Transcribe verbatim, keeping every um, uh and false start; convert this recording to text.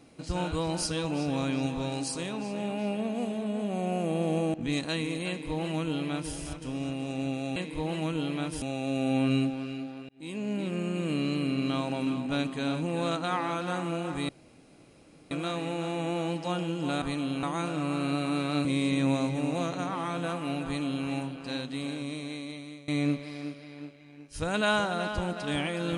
تبصر ويبصرون بأيكم المفتون إن ربك هو أعلم بمن ضل بالعنه وهو أعلم بالمهتدين فلا تطع